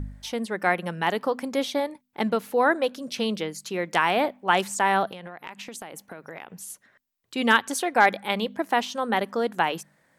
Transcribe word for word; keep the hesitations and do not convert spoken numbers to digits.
regarding a medical condition and before making changes to your diet, lifestyle, and or exercise programs. Do not disregard any professional medical advice